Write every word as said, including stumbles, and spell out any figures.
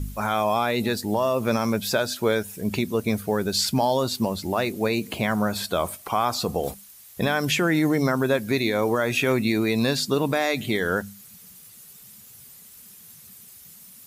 how I just love and I'm obsessed with and keep looking for the smallest, most lightweight camera stuff possible. And I'm sure you remember that video where I showed you in this little bag here